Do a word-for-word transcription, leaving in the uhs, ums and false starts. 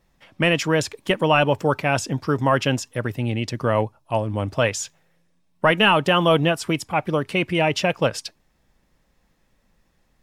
Manage risk, get reliable forecasts, improve margins, everything you need to grow all in one place. Right now, download NetSuite's popular K P I checklist.